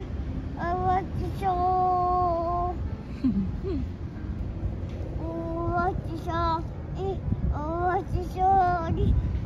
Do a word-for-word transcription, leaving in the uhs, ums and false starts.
I want to show. I want to show. I want to show.